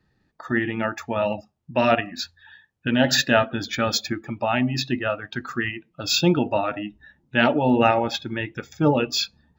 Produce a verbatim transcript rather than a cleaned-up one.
creating our twelve bodies. The next step is just to combine these together to create a single body that will allow us to make the fillets